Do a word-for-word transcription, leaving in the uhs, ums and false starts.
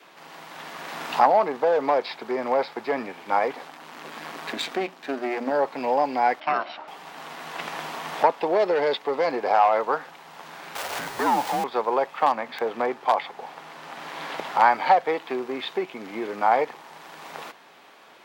I wanted very much to be in West Virginia tonight to speak to the American Alumni Council. What the weather has prevented, however, the rules of electronics has made possible. I'm happy to be speaking to you tonight